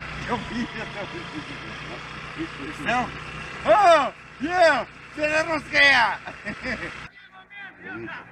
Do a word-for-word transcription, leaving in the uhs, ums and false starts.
Não? Oh, yeah! Você não quer!